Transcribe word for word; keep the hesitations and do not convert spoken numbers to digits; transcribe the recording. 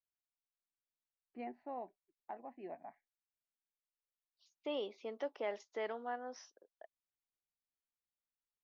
Pienso algo así, ¿verdad? Sí, siento que al ser humanos